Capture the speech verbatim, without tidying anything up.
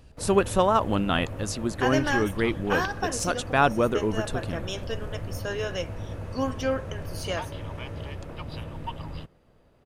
So it fell out one night as he was going Además, through a great wood that such bad weather overtook him. En un episodio de Curb Your Enthusiasm.